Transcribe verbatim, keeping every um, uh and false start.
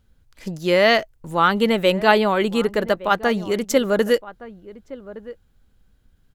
ஐயே, வாங்கின வெங்காயம் அழுகி இருக்கிறத பார்த்தா எரிச்சல் வருது.